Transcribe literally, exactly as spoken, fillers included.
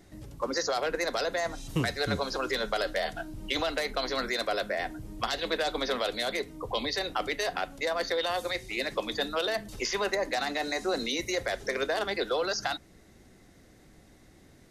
කොමිසම සභාවට තියෙන බලපෑම, මැතිවරණ කොමිසමට තියෙන බලපෑම, හියුමන් රයිට් කොමිසමට තියෙන බලපෑම, මහජන පිතා කොමිසම වල මේ වගේ කොමිෂන් අපිට අත්‍යවශ්‍ය වෙලාවක මේ තියෙන කොමිෂන් වල කිසිම දෙයක් ගණන් ගන්න නැතුව නීතිය පැත්තකට දාලා මේක ලෝලස්